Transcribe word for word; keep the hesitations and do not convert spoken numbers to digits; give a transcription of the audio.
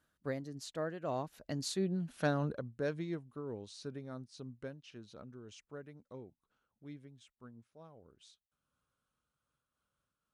Brandon started off and soon found a bevy of girls sitting on some benches under a spreading oak, weaving spring flowers.